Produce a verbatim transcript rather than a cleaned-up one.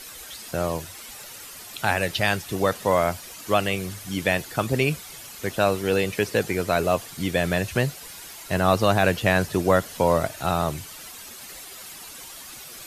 So I had a chance to work for a running event company, which I was really interested because I love event management. And I also had a chance to work for um,